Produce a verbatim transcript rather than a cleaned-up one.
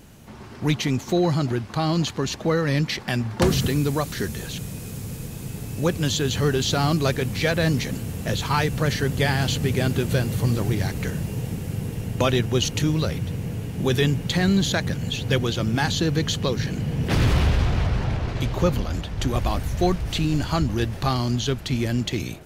reaching four hundred pounds per square inch and bursting the rupture disc. Witnesses heard a sound like a jet engine as high-pressure gas began to vent from the reactor. But it was too late. Within ten seconds, there was a massive explosion, equivalent to about fourteen hundred pounds of T N T.